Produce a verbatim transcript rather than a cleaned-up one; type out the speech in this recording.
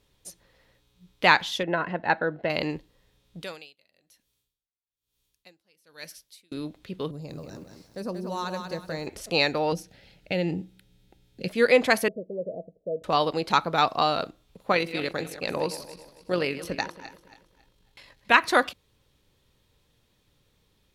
that should not have ever been donated and place a risk to people who handle them. There's a, There's lot, a lot of different scandals. And if you're interested, take a look at episode twelve, and we talk about uh, quite a few different scandals related to that. Back to our